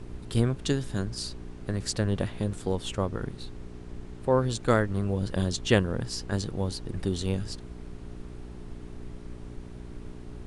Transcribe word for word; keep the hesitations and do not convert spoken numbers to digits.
He came up to the fence and extended a handful of strawberries, for his gardening was as generous as it was enthusiastic.